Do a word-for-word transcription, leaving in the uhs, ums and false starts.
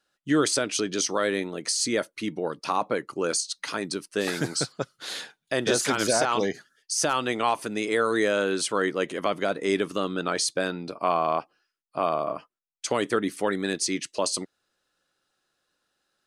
you're essentially just writing like C F P board topic list kinds of things and just kind exactly. of sound, sounding off in the areas, right? Like if I've got eight of them and I spend uh, uh, twenty, thirty, forty minutes each plus some